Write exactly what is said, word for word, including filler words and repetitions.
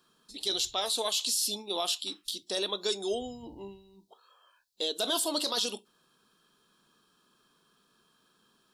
Pequeno Espaço, eu acho que sim. Eu acho que, que Telemann ganhou um... um é, da mesma forma que a magia do